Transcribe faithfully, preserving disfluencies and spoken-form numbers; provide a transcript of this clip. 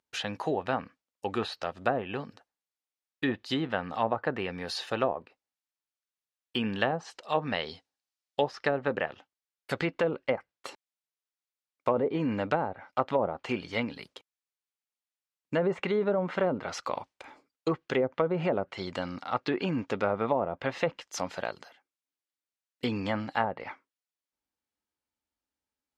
Schenkoven och Gustav Berglund. Utgiven av Akademius förlag. Inläst av mig, Oskar Webrell. Kapitel ett. Vad det innebär att vara tillgänglig. När vi skriver om föräldraskap upprepar vi hela tiden att du inte behöver vara perfekt som förälder. Ingen är det.